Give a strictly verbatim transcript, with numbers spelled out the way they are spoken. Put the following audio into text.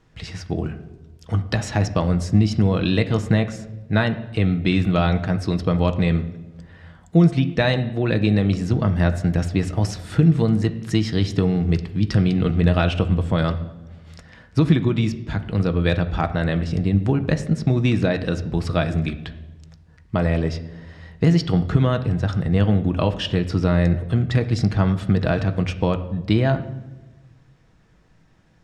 Wohl. Und das heißt bei uns nicht nur leckere Snacks, nein, im Besenwagen kannst du uns beim Wort nehmen. Uns liegt dein Wohlergehen nämlich so am Herzen, dass wir es aus fünfundsiebzig Richtungen mit Vitaminen und Mineralstoffen befeuern. So viele Goodies packt unser bewährter Partner nämlich in den wohl besten Smoothie, seit es Busreisen gibt. Mal ehrlich, wer sich darum kümmert, in Sachen Ernährung gut aufgestellt zu sein, im täglichen Kampf mit Alltag und Sport, der